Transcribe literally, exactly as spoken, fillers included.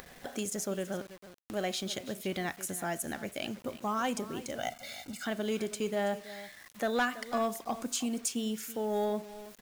these disordered relationship with food and exercise and everything, but why do we do it? You kind of alluded to the the lack of opportunity for